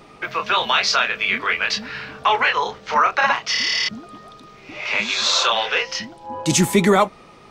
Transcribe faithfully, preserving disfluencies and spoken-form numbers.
To fulfill my side of the agreement, a riddle for a bat. Can you solve it? Did you figure out